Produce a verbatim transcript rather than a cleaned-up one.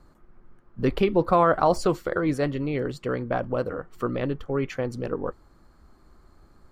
The cable car also ferries engineers during bad weather for mandatory transmitter work.